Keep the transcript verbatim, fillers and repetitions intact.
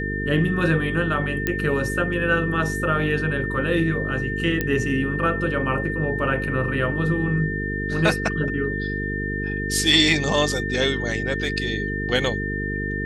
Y ahí mismo se me vino en la mente que vos también eras más travieso en el colegio, así que decidí un rato llamarte como para que nos riamos un, un espacio. Sí, no, Santiago, imagínate que, bueno,